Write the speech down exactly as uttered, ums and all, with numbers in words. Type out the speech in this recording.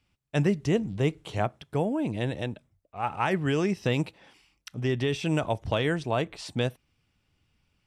And they didn't. They kept going. And, and I really think the addition of players like Smith